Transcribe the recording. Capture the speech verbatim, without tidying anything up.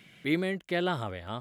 Payment केलां हांवें आं.